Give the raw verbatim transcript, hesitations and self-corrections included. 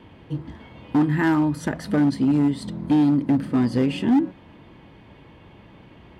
on how saxophones are used in improvisation.